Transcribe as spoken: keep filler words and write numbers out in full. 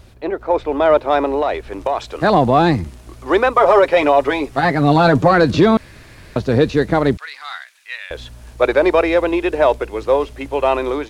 Intercoastal Maritime and Life in Boston. Hello, boy. Remember Hurricane Audrey? Back in the latter part of June. Must have hit your company pretty hard. Yes, but if anybody ever needed help, it was those people down in Louisiana.